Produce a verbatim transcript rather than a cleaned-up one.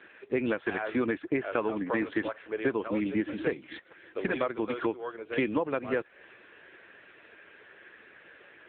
en las elecciones estadounidenses de dos mil dieciséis. Sin embargo, dijo que no hablaría